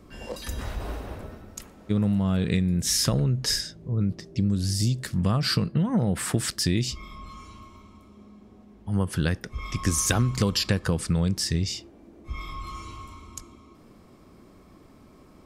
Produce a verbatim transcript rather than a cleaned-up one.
Gehen wir nochmal in Sound und die Musik war schon oh, fünfzig. Machen wir vielleicht die Gesamtlautstärke auf neunzig.